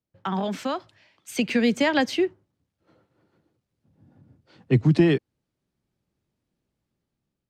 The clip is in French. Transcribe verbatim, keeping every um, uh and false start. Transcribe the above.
Un renfort sécuritaire là-dessus ? Écoutez,